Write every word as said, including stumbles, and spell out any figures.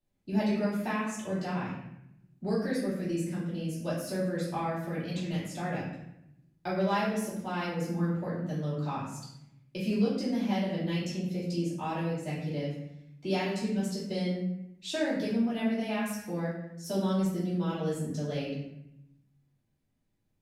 You had to grow fast or die. Workers were for these companies what servers are for an internet startup. A reliable supply was more important than low cost. If you looked in the head of a nineteen fifties auto executive, the attitude must have been, sure, give them whatever they ask for, so long as the new model isn't delayed.